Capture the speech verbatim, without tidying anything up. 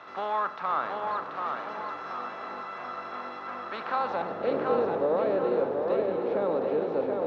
Four times. Four times. Because an infinite variety of daily challenges and